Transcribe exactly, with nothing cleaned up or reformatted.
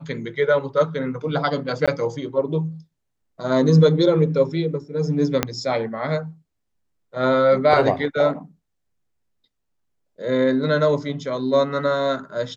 بكده، ومتيقن ان كل حاجه بيبقى فيها توفيق برضه. آه نسبه كبيره من التوفيق، بس لازم نسبه من السعي معاها. آه بعد طبعا. كده آه اللي انا ناوي فيه ان شاء الله ان انا